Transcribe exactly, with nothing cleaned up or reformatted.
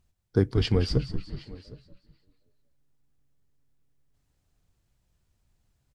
Tek başımaysa.